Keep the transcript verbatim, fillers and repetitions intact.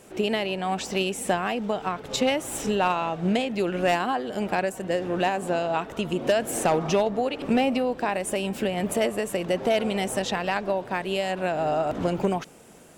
Tinerii noștri să aibă acces la mediul real în care se derulează activități sau joburi, mediul care să influențeze, să-i determine să-și aleagă o carieră în cunoștință.